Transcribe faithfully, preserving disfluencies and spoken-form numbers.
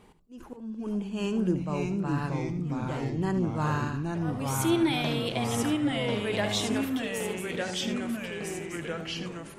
มีความหุนแห้งหรือเบาบางอยู่ใดนั่นว่า We've seen a an increase reduction of cases reduction of cases reduction of